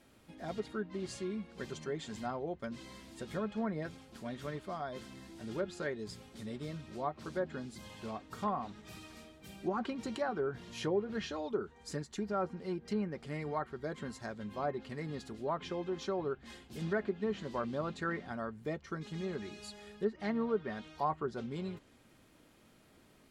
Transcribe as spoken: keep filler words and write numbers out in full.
Abbotsford, B C. Registration is now open September twentieth, twenty twenty-five, and the website is Canadian Walk for Veterans dot com. Walking together, shoulder to shoulder. Since two thousand eighteen, the Canadian Walk for Veterans have invited Canadians to walk shoulder to shoulder in recognition of our military and our veteran communities. This annual event offers a meaningful